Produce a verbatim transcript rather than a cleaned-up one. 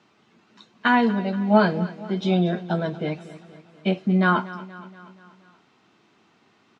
I would have won the Junior Olympics if not.